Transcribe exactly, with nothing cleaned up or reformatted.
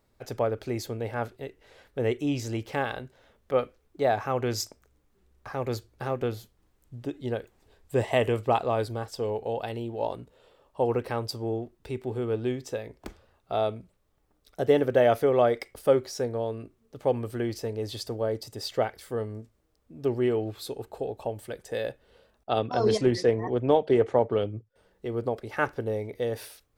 by the police when they have it, when they easily can. But yeah, how does how does how does the, you know, the head of Black Lives Matter or, or anyone hold accountable people who are looting? Um, at the end of the day, I feel like focusing on the problem of looting is just a way to distract from the real sort of core conflict here. Um, and oh, this yeah, looting yeah. would not be a problem. It would not be happening if